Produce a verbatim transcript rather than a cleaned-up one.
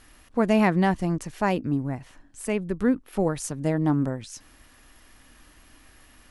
for they have nothing to fight me with, save the brute force of their numbers.